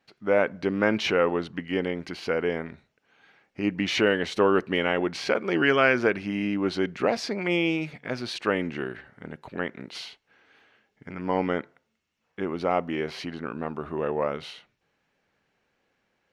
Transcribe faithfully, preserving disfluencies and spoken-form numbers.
that dementia was beginning to set in. He'd be sharing a story with me, and I would suddenly realize that he was addressing me as a stranger, an acquaintance. In the moment, it was obvious he didn't remember who I was.